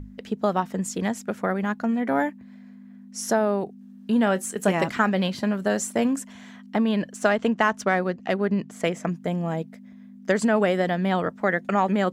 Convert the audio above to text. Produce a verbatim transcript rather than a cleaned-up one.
people have often seen us before we knock on their door. So, you know, it's it's like yeah. the combination of those things. I mean, so I think that's where I would I wouldn't say something like, there's no way that a male reporter, an all-male